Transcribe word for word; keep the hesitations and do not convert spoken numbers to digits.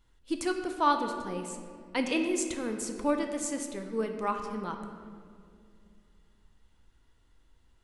He took the father's place, and in his turn supported the sister who had brought him up.